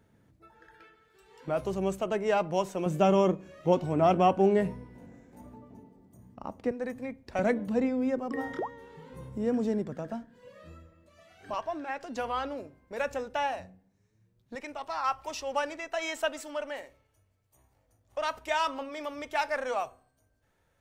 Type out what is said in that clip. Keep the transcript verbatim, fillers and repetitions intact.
मैं तो समझता था कि आप बहुत समझदार और बहुत होनहार बाप होंगे। आपके अंदर इतनी ठरक भरी हुई है पापा, ये मुझे नहीं पता था। पापा मैं तो जवान हूं, मेरा चलता है, लेकिन पापा आपको शोभा नहीं देता ये सब इस उम्र में। और आप क्या मम्मी मम्मी क्या कर रहे हो आप?